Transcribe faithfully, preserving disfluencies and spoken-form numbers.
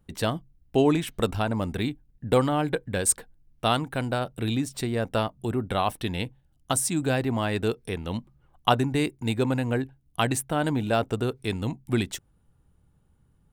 ച്ച പോളിഷ് പ്രധാനമന്ത്രി Donald Tusk താൻ കണ്ട റിലീസ് ചെയ്യാത്ത ഒരു ഡ്രാഫ്റ്റിനെ അസ്വീകാര്യമായത് എന്നും അതിന്റെ നിഗമനങ്ങൾ അടിസ്ഥാനമില്ലാത്തത് എന്നും വിളിച്ചു.